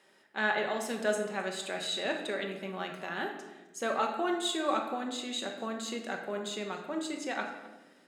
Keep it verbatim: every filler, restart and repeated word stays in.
Uh, it also doesn't have a stress shift or anything like that. So akonshū, akonshish, akonshit, akonshim, akonshitya.